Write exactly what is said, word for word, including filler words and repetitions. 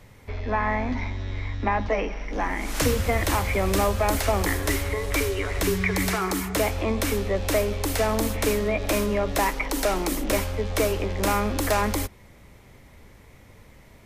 Line, my baseline. Please turn off your mobile phone. Listen to your speakerphone. Get into the bass zone. Feel it in your backbone. Yesterday is long gone.